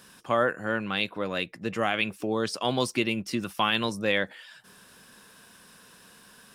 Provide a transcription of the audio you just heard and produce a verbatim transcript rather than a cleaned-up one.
part, her and Mike were like the driving force, almost getting to the finals there.